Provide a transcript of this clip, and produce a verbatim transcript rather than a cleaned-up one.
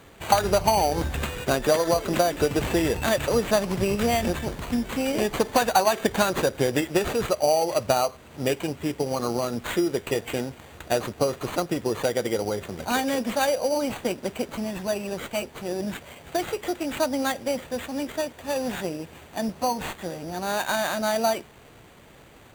part of the home. Nigella, welcome back. Good to see you. Uh, it was lovely to be here. It's, it's a pleasure. I like the concept here. The, this is all about making people want to run to the kitchen, as opposed to some people who say, I got to get away from the kitchen. I know, because I always think the kitchen is where you escape to, and especially cooking something like this, there's something so cozy and bolstering, and I, I, and I like